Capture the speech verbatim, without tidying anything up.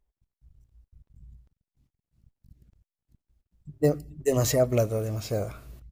De- demasiada plata, demasiada.